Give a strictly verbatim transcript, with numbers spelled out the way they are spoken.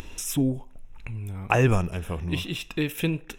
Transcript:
so ja. albern einfach nur. Ich, ich, ich finde